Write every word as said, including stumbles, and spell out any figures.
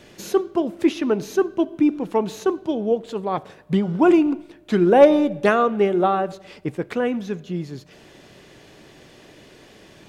Simple fishermen, simple people from simple walks of life, be willing to lay down their lives if the claims of Jesus